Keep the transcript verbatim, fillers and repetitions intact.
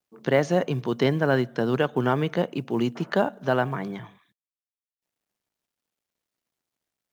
Presa impotent de la dictadura econòmica i política d'Alemanya.